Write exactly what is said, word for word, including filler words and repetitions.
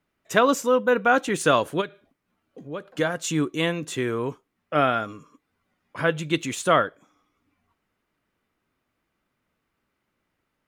tell us a little bit about yourself. What what got you into, um, how did you get your start?